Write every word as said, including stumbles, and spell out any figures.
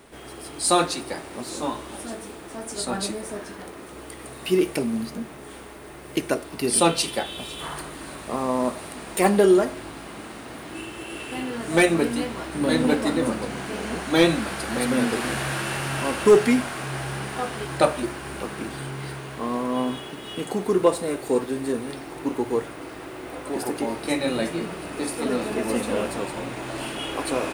सांची का सांची फिर एक ताल भन्नुस् न एक ताल त्यो सांची का क्यान्डल लाई मेनबत्ती मेनबत्ती नै भन्छ मेन भन्छ मेनबत्ती टोपी टप्ली टप्ली यो कुकुर बस्ने खोर जुन चाहिँ हुन्छ कुकुरको खोर त्यस्तो के क्यान्डल लाई के त्यस्तो अच्छा